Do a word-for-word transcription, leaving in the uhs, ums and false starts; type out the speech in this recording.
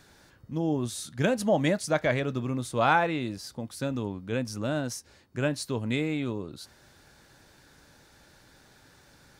nos grandes momentos da carreira do Bruno Soares, conquistando grandes lãs, grandes torneios.